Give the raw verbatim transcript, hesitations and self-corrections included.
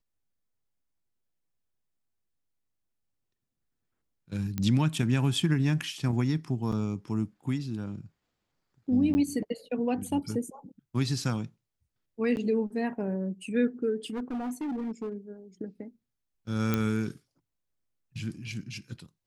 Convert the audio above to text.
Euh, dis-moi, tu as bien reçu le lien que je t'ai envoyé pour, euh, pour le quiz là, Oui, qu'on- oui, c'était sur un WhatsApp, peu. c'est ça? Oui, c'est ça, oui. Oui, je l'ai ouvert. euh, tu veux que tu veux commencer ou bien je, je, je le fais? Euh, je, je, je- attends.